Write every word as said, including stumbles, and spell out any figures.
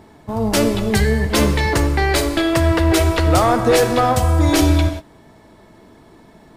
Planted my feet